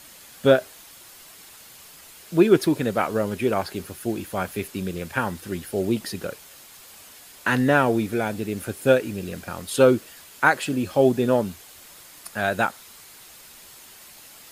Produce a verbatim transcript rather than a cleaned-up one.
But we were talking about Real Madrid asking for forty-five, fifty million pounds three, four weeks ago. And now we've landed him for thirty million pounds. So actually holding on uh, that